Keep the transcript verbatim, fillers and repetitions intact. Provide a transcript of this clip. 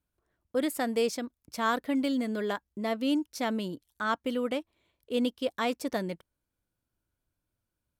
ഒരു സന്ദേശം ഝാർഖണ്ഡിൽ നിന്നുള്ള നവീൻ ചമീ ആപ്പിലൂടെ എനിക്ക് അയച്ചു തന്നിട്ടുണ്ട്.